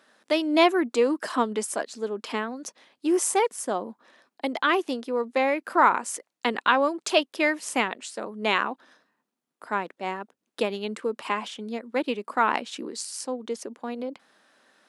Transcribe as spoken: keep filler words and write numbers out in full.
They never do come to such little towns. You said so. And I think you are very cross, and I won't take care of Sancho now," cried Bab, getting into a passion, yet ready to cry, she was so disappointed.